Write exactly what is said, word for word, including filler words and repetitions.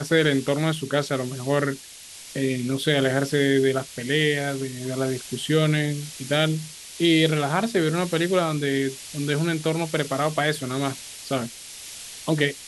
del entorno de su casa, a lo mejor, eh, no sé, alejarse de, de las peleas, de, de las discusiones y tal, y relajarse, ver una película donde, donde es un entorno preparado para eso, nada más, ¿sabes? Aunque